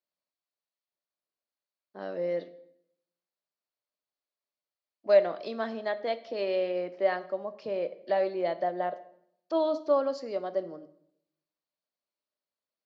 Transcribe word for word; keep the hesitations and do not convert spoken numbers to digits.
A ver, bueno, imagínate que te dan como que la habilidad de hablar todos, todos los idiomas del mundo.